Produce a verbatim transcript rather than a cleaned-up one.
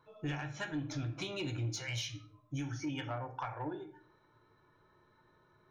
العذاب n tmetti ideg nettɛici yewwet-iyi ɣer uqerruy